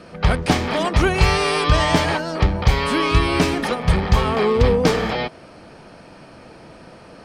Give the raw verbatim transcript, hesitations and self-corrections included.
I keep on dreaming dreams of tomorrow.